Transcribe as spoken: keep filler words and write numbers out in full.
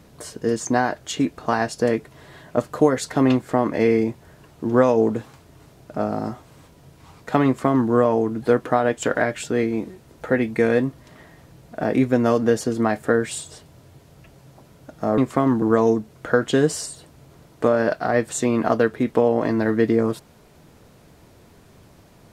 It's, it's not cheap plastic. Of course, coming from a Rode, uh, coming from Rode, their products are actually pretty good. Uh, even though this is my first uh, from Rode purchase, but I've seen other people in their videos